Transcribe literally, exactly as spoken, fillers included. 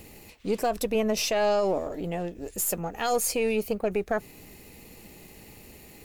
you'd love to be in the show, or, you know, someone else who you think would be perfect.